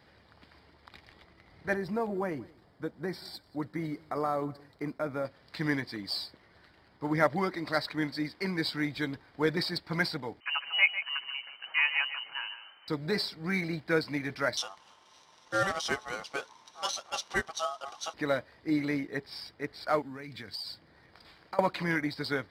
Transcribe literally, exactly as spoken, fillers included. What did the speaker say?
There is no way that this would be allowed in other communities. But we have working class communities in this region where this is permissible. So this really does need address. Ely, it's, it's outrageous. Our communities deserve